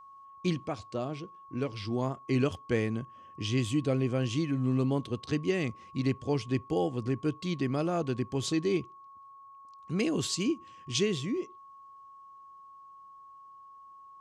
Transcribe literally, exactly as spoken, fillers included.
Ils partagent leur joie et leur peine. Jésus, dans l'Évangile, nous le montre très bien. Il est proche des pauvres, des petits, des malades, des possédés. Mais aussi, Jésus